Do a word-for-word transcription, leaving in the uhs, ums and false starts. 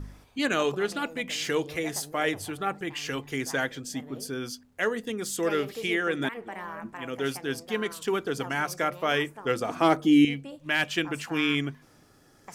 You know, there's not big showcase fights, there's not big showcase action sequences. Everything is sort of here and then gone. You know, there's there's gimmicks to it. There's a mascot fight. There's a hockey match in between.